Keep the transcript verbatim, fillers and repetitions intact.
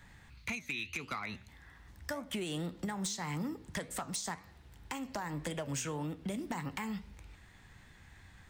Thay vì kêu gọi câu chuyện nông sản, thực phẩm sạch, an toàn từ đồng ruộng đến bàn ăn,